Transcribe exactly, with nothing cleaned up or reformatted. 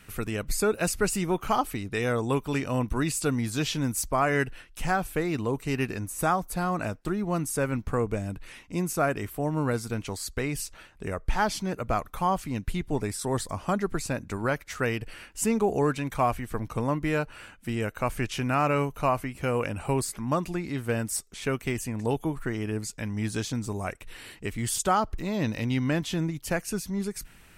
for the episode, Espressivo Coffee. They are a locally owned barista, musician-inspired cafe located in Southtown at three one seven Proband, inside a former residential space. They are passionate about coffee and people. They source one hundred percent direct trade, single-origin coffee from Colombia via Cafecinato Coffee Co. and host monthly events showcasing local creatives and musicians alike. If you stop in and you mention the Texas Music